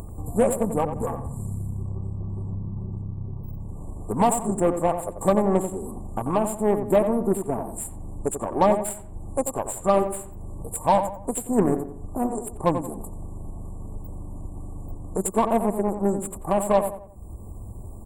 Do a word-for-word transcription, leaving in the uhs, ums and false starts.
Get the job done. The Mosquito Trap's a cunning machine, a master of deadly disguise. It's got lights, it's got stripes, it's hot, it's humid, and it's pungent. It's got everything it needs to pass off